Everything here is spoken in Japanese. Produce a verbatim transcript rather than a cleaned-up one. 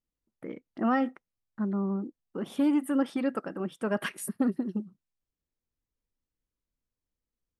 で、前、あの、平日の昼とかでも人がたくさんいるの。